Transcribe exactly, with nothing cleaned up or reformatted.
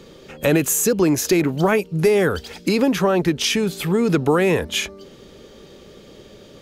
And its sibling stayed right there, even trying to chew through the branch.